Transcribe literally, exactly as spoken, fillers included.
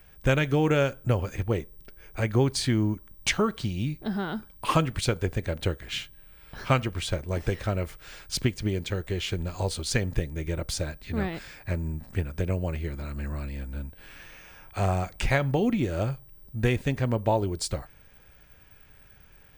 Then I go to, no, wait. I go to Turkey. Uh-huh. one hundred percent they think I'm Turkish. one hundred percent. Like they kind of speak to me in Turkish, and also same thing. They get upset, you know, right. and, you know, they don't want to hear that I'm Iranian. And uh, Cambodia, they think I'm a Bollywood star.